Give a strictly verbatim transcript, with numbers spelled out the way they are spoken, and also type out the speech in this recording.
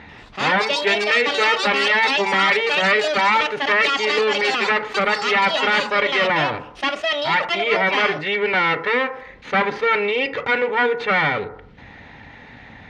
हम चेन्नई से कन्याकुमारी धरि सात सौ किलोमीटरक सड़क यात्रा पर गेलहुँ आ ई हमर जीवनक सबसँ नीक अनुभव छल।